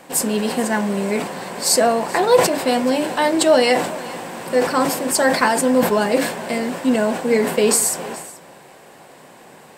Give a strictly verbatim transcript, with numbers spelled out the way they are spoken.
It's me because I'm weird. So I like their family. I enjoy it. Their constant sarcasm of life and, you know, weird face